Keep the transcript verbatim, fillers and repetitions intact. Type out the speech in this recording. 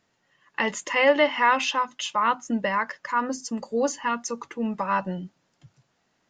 Als Teil der Herrschaft Schwarzenberg kam es zum Großherzogtum Baden.